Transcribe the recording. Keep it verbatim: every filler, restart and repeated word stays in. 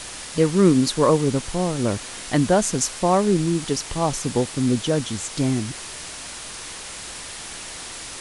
Their rooms were over the parlor, and thus as far removed as possible from the judge's den.